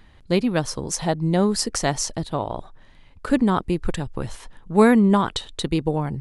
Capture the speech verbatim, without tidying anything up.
Lady Russell's had no success at all, could not be put up with, were not to be borne.